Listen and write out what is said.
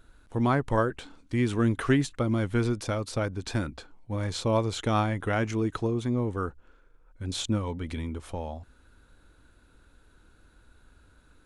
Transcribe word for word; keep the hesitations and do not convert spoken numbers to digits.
For my part, these were increased by my visits outside the tent, when I saw the sky gradually closing over and snow beginning to fall.